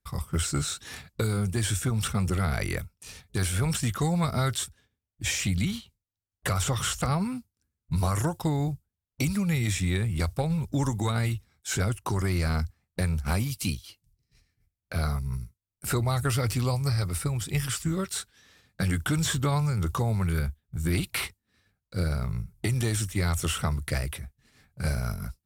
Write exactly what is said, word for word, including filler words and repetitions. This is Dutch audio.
augustus, uh, deze films gaan draaien. Deze films die komen uit Chili, Kazachstan, Marokko, Indonesië, Japan, Uruguay, Zuid-Korea en Haiti. Um, filmmakers uit die landen hebben films ingestuurd. En u kunt ze dan in de komende week um, in deze theaters gaan bekijken. Uh,